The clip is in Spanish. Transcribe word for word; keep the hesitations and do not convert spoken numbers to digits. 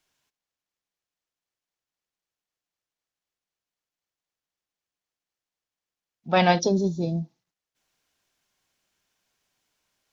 Bueno, chance sí.